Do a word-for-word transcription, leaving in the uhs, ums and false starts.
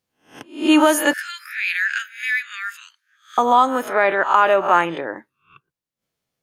He was the co-creator of Mary Marvel, along with writer Otto Binder.